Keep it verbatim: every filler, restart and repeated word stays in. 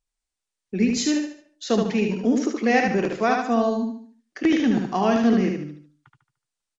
Lytse, somtiden ûnferklearbere foarfallen, krigen in eigen libben.